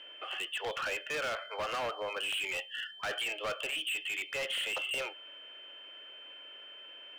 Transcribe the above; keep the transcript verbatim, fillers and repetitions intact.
от Хайтера в аналоговом режиме один, два, три, четыре, пять, шесть, семь.